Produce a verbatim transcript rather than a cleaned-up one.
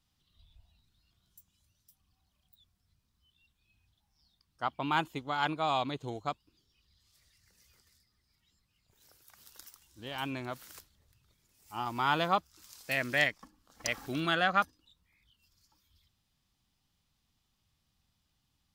กลับประมาณสิบกว่าอันก็ไม่ถูกครับเหลืออันหนึ่งครับอ้าวมาแล้วครับแต้มแรกแหกถุงมาแล้วครับ